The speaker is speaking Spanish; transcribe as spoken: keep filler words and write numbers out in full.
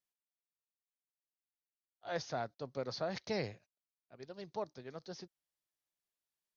Exacto, pero ¿sabes qué? A mí no me importa, yo no estoy haciendo